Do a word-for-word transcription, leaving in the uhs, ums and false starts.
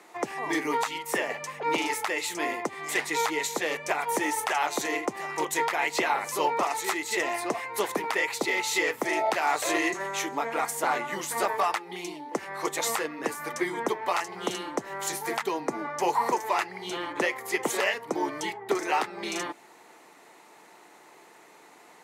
My rodzice nie jesteśmy przecież jeszcze tacy starzy. Poczekajcie, a zobaczycie, co w tym tekście się wydarzy. Siódma klasa już za wami, chociaż semestr był do bani. Wszyscy w domu pochowani, lekcje przed monitorami.